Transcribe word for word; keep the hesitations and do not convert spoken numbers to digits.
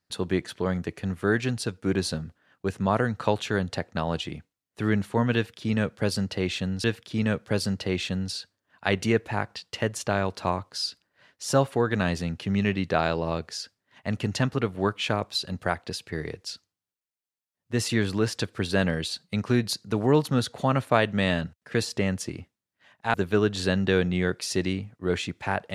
We'll be exploring the convergence of Buddhism with modern culture and technology through informative keynote presentations, keynote presentations, idea-packed TED-style talks, self-organizing community dialogues, and contemplative workshops and practice periods. This year's list of presenters includes the world's most quantified man, Chris Dancy, at the Village Zendo in New York City, Roshi Pat